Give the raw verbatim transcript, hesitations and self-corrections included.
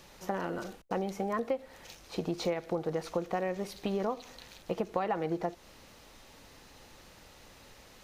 La mia insegnante ci dice appunto di ascoltare il respiro e che poi la meditazione